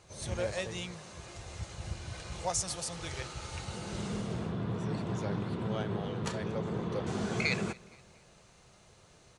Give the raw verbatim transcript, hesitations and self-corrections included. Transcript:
Sur le heading, trois cent soixante degrés. Also ich muss eigentlich nur einmal reinloggen und dann... Okay.